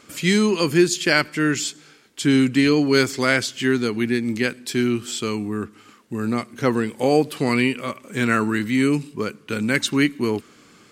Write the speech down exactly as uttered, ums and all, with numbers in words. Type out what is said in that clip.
A few of his chapters to deal with last year that we didn't get to, so we're we're not covering all twenty uh, in our review, but uh, next week we'll